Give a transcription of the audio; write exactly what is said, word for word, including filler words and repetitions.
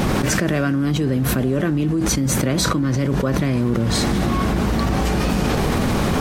Els que reben una ajuda inferior a mil vuit-cents tres coma zero quatre euros.